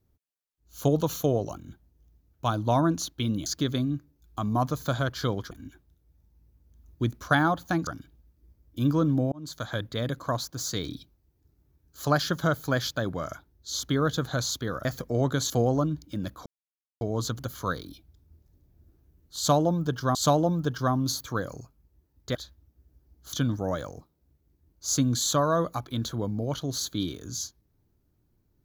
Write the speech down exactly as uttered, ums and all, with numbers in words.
For the Fallen by Lawrence Binyard. Giving a mother for her children. With proud thanksgiving, England mourns for her dead across the sea. Flesh of her flesh they were, spirit of her spirit, death august fallen in the cause of the free. Solemn the drum, solemn the drums thrill, death and royal, sings sorrow up into immortal spheres.